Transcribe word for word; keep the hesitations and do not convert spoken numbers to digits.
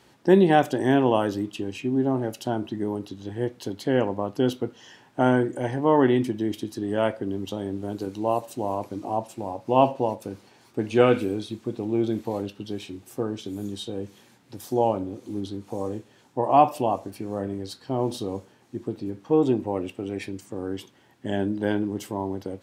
Then you have to analyze each issue. We don't have time to go into detail about this, but uh, I have already introduced you to the acronyms I invented, LOP-FLOP and OP-FLOP. LOP-FLOP for, for judges, you put the losing party's position first, and then you say the flaw in the losing party. Or OP-FLOP, if you're writing as counsel, you put the opposing party's position first, and then what's wrong with that